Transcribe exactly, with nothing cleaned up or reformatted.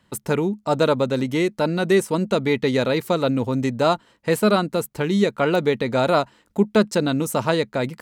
ಗ್ರಾಮಸ್ಥರು ಅದರ ಬದಲಿಗೆ ತನ್ನದೇ ಸ್ವಂತ ಬೇಟೆಯ ರೈಫಲ್ ಅನ್ನು ಹೊಂದಿದ್ದ ಹೆಸರಾಂತ ಸ್ಥಳೀಯ ಕಳ್ಳಬೇಟೆಗಾರ ಕುಟ್ಟಚ್ಚನನ್ನು ಸಹಾಯಕ್ಕಾಗಿ ಕರೆಸಿಕೊಂಡರು.